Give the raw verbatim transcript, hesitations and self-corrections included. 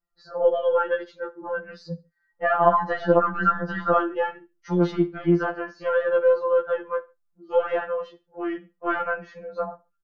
Mesela olan olaylar içinde kullanabilirsin. Yani avantajları var, dezavantajları var. Yani çoğu şey bilgiyi zaten siyah ya da beyaz olarak ayırmak zor yani o, şey, o, o yönden düşündüğün zaman.